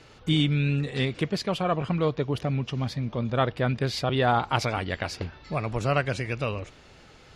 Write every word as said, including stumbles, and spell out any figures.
¿Y eh, qué pescados ahora, por ejemplo, te cuesta mucho más encontrar que antes había asgalla casi? Bueno, pues ahora casi que todos.